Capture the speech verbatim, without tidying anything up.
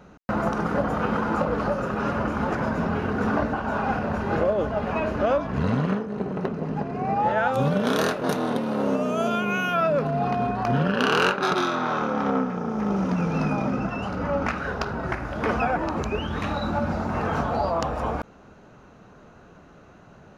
Oh, oh. Ja hoor.